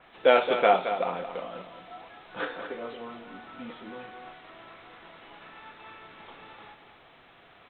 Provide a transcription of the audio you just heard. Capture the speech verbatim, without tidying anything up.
That's the fastest I've gone. I think I was running decently.